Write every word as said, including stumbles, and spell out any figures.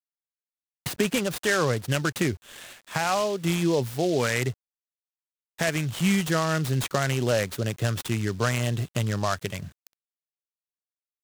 Speaking of steroids, number two, how do you avoid having huge arms and scrawny legs when it comes to your brand and your marketing?